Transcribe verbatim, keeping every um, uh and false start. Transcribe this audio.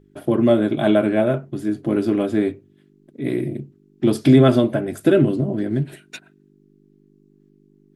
forma de- alargada, pues es por eso lo hace, eh, los climas son tan extremos, ¿no? Obviamente.